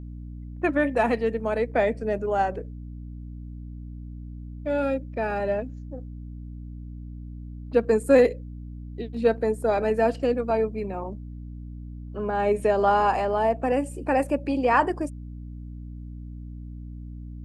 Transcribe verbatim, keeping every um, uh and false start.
É verdade, ele mora aí perto, né, do lado. Ai, cara. Já pensei, já pensou, ah, mas eu acho que ele não vai ouvir, não. Mas ela, ela é, parece, parece que é pilhada com